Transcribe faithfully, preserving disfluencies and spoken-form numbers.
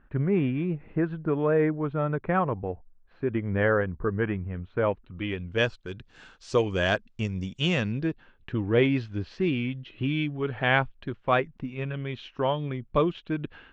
To me, his delay was unaccountable, sitting there and permitting himself to be invested, so that, in the end, to raise the siege, he would have to fight the enemy strongly posted